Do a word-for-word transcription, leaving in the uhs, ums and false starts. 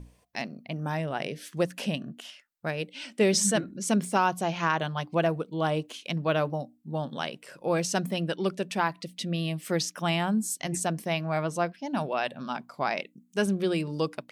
in, in my life with kink, right? There's mm-hmm. some some thoughts I had on like what I would like and what I won't won't like, or something that looked attractive to me in first glance and something where I was like, you know what, I'm not quite, doesn't really look